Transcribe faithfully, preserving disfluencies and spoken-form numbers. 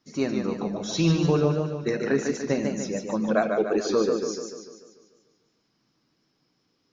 existiendo como símbolo de resistencia contra opresores.